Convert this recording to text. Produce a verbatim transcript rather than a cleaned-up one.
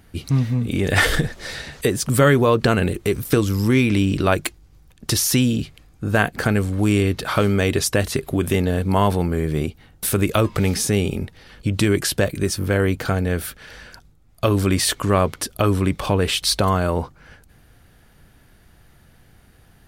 Mm-hmm. You know, it's very well done, and it, it feels really like to see that kind of weird homemade aesthetic within a Marvel movie. For the opening scene, you do expect this very kind of overly scrubbed, overly polished style.